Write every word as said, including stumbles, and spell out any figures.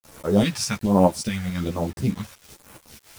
Jag har inte sett någon avstängning eller någonting.